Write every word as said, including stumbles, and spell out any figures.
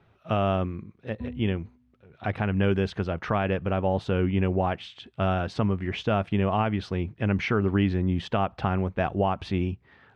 um, you know, I kind of know this because I've tried it, but I've also, you know, watched uh, some of your stuff, you know, obviously, and I'm sure the reason you stopped tying with that W O P S I